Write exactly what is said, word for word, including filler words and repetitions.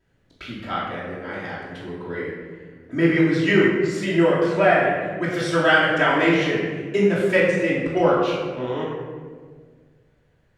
Peacock ending, I happen to agree. Maybe it was you, Signor Clay, with the ceramic Dalmatian, in the fenced-in porch. Mm-hmm.